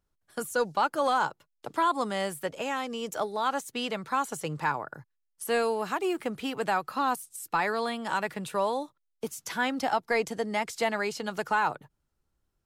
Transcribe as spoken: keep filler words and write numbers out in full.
So buckle up. The problem is that A I needs a lot of speed and processing power. So how do you compete without costs spiraling out of control? It's time to upgrade to the next generation of the cloud.